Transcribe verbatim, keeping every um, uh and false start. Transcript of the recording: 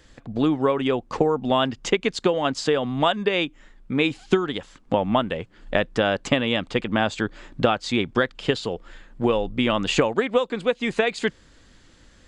Blue Rodeo Corblund. Tickets go on sale Monday, May thirtieth. Well, Monday at uh, ten a.m. Ticketmaster dot c a. Brett Kissel will be on the show. Reed Wilkins with you. Thanks for...